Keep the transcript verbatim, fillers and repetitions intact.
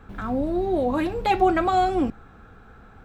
เอ้าเฮ้ยได้บุญนะมึง